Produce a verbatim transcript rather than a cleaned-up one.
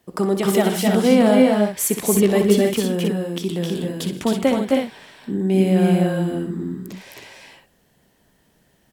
comment dire, faire vibrer euh, ces problématiques euh, qu'il, qu'il, qu'il pointait. Mais... Euh,